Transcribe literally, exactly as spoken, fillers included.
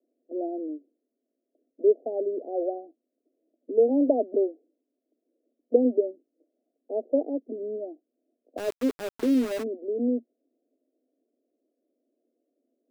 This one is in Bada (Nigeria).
lani befali awa lengan bagbo beng-beng ase akinya tadi aku nyani blunik